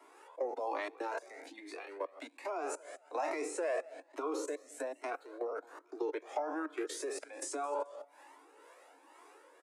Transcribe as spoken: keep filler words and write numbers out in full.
horrible and not confuse anyone. Because, like I said, those things then have to work a little bit harder. Your system itself